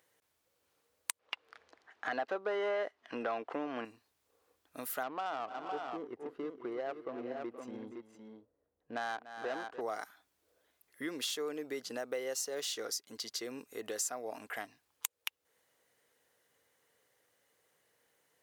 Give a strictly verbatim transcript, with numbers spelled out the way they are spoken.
Anapa bɛyɛ ndɔnkron mu, mframa a ofi etifi apuei afam mu beti na bɛmpo a wiem hyew no begyina bɛyɛ Celsius nkyekyɛm aduasa wɔ nkran.